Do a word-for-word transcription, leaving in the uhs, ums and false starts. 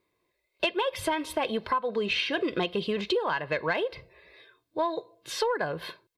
It makes sense that you probably shouldn't make a huge deal out of it, right? Well, sort of.